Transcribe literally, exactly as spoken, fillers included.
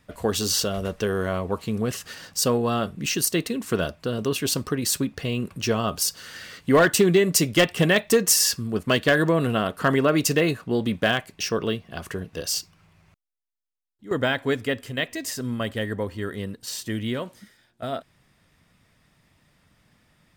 courses uh, that they're uh, working with. So uh, you should stay tuned for that. Uh, those are some pretty sweet paying jobs. You are tuned in to Get Connected with Mike Agerbone and uh, Carmi Levy today. We'll be back shortly after this. You are back with Get Connected. Mike Agerbone here in studio. Uh,